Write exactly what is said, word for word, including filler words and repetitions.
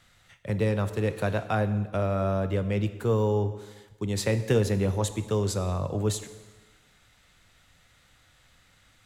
And then after that, keadaan uh, their medical punya centers and their hospitals are over